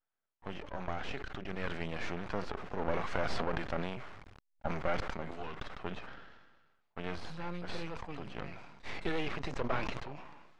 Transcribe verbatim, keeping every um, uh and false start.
hogy a másik tudjon érvényesülni, tehát próbálok felszabadítani Ambert meg Voltot, hogy, hogy ez, ez tudjon. Ez egyébként itt a bánkító.